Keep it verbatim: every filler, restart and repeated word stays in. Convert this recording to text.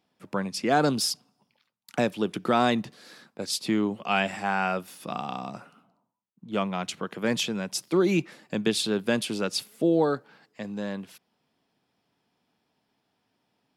For Brandon T. Adams, I have Live to Grind. That's two. I have uh, Young Entrepreneur Convention. That's three. Ambitious Adventures. That's four. And then